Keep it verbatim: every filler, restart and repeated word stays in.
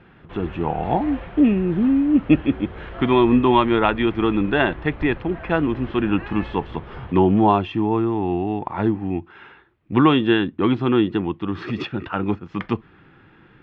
어쩌죠? 그동안 운동하며 라디오 들었는데 택디의 통쾌한 웃음소리를 들을 수 없어. 너무 아쉬워요. 아이고. 물론 이제 여기서는 이제 못 들을 수 있지만 다른 곳에서 또